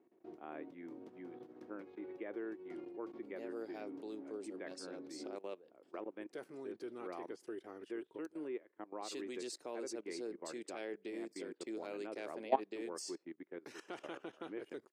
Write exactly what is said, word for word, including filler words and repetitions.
Uh, you use currency together. You work together. Never to, have bloopers uh, or mess ups. I love it. Uh, relevant. Definitely did not take us three times. There's certainly a camaraderie. Should we just call this episode Two Tired Dudes or Two Highly Caffeinated Dudes? I want to work with you because it's our, our mission.